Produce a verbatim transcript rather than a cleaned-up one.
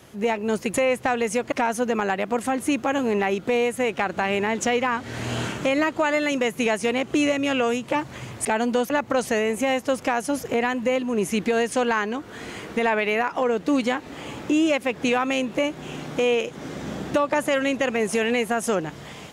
Diagnóstico. Se estableció casos de malaria por falcíparo en la I P S de Cartagena del Chairá, en la cual en la investigación epidemiológica sacaron dos. La procedencia de estos casos eran del municipio de Solano, de la vereda Orotuya, y efectivamente eh, toca hacer una intervención en esa zona.